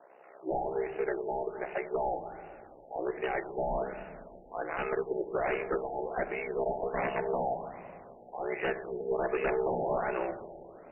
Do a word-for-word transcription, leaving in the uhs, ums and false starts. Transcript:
وحديث المال بن حيان عن ابن عباس عن عمرو بن شعيب عن أبي ذر عن الله عن جده رضي الله عنه